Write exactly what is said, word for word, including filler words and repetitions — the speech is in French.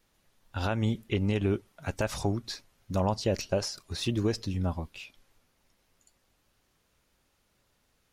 Rami est né le à Tafrout, dans l'Anti-Atlas, au sud-ouest du Maroc.